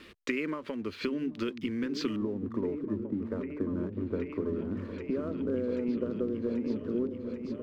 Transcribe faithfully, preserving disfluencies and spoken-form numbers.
thema van de film de immense loonkloof die gaat in, in Zuid-Korea. Ja, uh, dat is een groot